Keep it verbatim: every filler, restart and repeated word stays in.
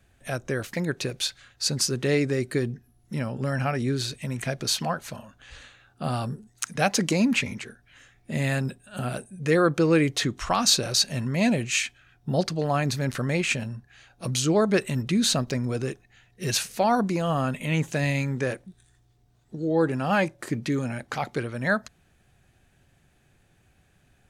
at their fingertips since the day they could, you know, learn how to use any type of smartphone. Um, that's a game changer. And uh, their ability to process and manage multiple lines of information, absorb it and do something with it is far beyond anything that Ward and I could do in a cockpit of an airplane.